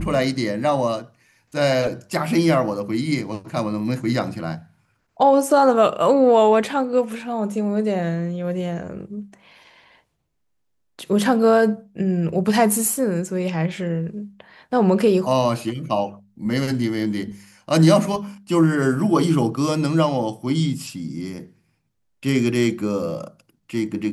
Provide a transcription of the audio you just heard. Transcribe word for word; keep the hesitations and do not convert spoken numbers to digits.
出来一点，让我再加深一下我的回忆，我看我能不能回想起来。哦，算了吧，呃我我唱歌不是很好听，我有点有点，我唱歌嗯我不太自信，所以还是，那我们可以哦，行，好，没问题，没问题。啊，你要说就是如果一首歌能让我回忆起这个这个这个这个。